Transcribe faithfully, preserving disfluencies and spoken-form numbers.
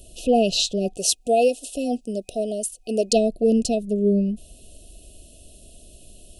flashed like the spray of a fountain upon us in the dark winter of the room.